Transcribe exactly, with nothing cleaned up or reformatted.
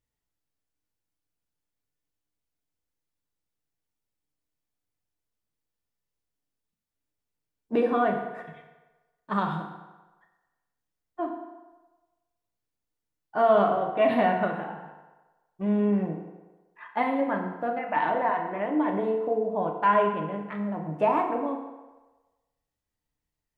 Bia hơi. À. Ờ, ok. Ừm. Ê, nhưng mà tôi nghe bảo là nếu mà đi khu Hồ Tây thì nên ăn lòng chát đúng không?